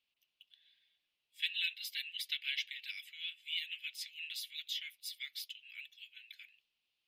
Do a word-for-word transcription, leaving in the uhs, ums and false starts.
Finnland ist ein Musterbeispiel dafür, wie Innovation das Wirtschaftswachstum ankurbeln kann.